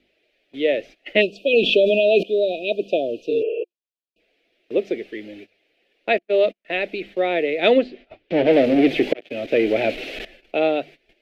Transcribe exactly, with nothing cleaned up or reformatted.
Yes. It's funny, Sherman. I like your uh, avatar. Too. It looks like a free movie. Hi, Philip. Happy Friday. I almost... Oh, hold on. Let me get your question. I'll tell you what happened. Uh,